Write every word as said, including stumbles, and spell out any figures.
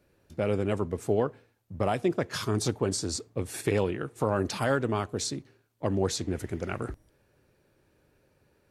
better than ever before. But I think the consequences of failure for our entire democracy are more significant than ever.